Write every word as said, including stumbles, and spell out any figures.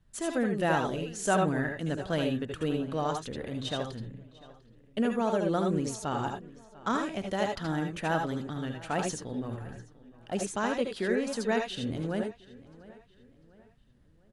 Severn Valley, somewhere in the plain between Gloucester and Shelton. In a rather lonely spot, I at that time traveling on a tricycle motor, I spied a curious erection and went